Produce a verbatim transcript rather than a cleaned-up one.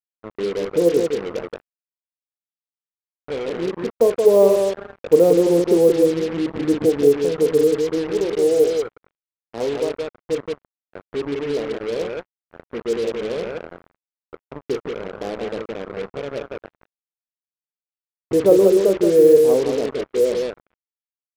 예배드립니다. 이 핍박과 고난으로 채워진 이 빌립보교의 성도들을 주로 바울과 대비를 나누며 교제를 하며 함께 나아가는 사람을 살아갔다. 데살로니가 교회에 바울이 갔을 때